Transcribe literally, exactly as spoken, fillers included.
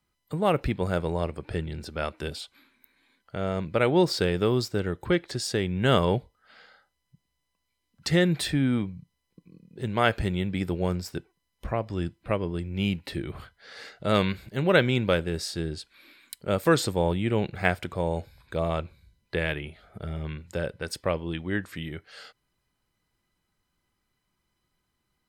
a lot of people have a lot of opinions about this. Um, but I will say those that are quick to say no tend to, in my opinion, be the ones that probably probably need to. Um, and what I mean by this is, uh, first of all, you don't have to call God Daddy. Um, that that's probably weird for you.